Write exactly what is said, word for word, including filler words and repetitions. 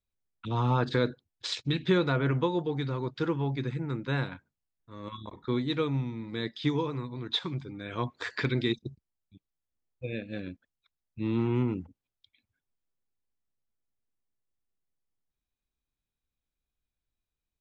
아, 제가 밀푀유 나베를 먹어보기도 하고 들어보기도 했는데, 어, 그 이름의 기원은 오늘 처음 듣네요. 그런 게 있, 네, 네. 음,